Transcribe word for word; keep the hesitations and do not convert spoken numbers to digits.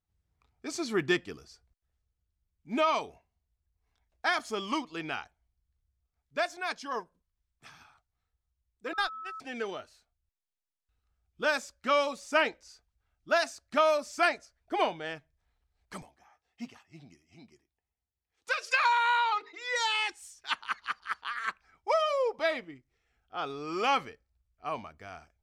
This is ridiculous. No, absolutely not. That's not your... They're not listening to us. Let's go, Saints. Let's go, Saints. Come on, man. Come on, guys. He got it. He can get it. He can get it. Touchdown! Yes! Woo, baby. I love it. Oh, my God.